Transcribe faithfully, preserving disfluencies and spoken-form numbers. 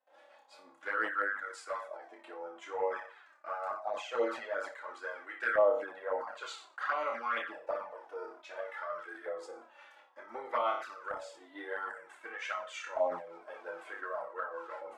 Some very, very good stuff I think you'll enjoy. Uh, I'll show it to you as it comes in. We did our video. I just kind of want to get done with the Gen Con videos and, and move on to the rest of the year and finish out strong and, and then figure out where we're going